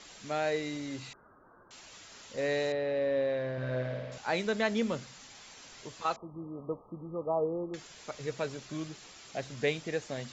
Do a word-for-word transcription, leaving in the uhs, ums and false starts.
Mas é, ainda me anima o fato de eu conseguir jogar ele, refazer tudo. Acho bem interessante.